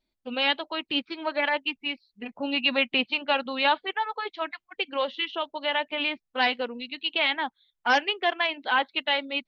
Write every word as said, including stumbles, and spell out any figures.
तो मैं या तो कोई टीचिंग वगैरह की चीज देखूंगी कि भाई टीचिंग कर दूं, या फिर ना मैं कोई छोटी मोटी ग्रोसरी शॉप वगैरह के लिए ट्राई करूंगी, क्योंकि क्या है ना, अर्निंग करना इन- आज के टाइम में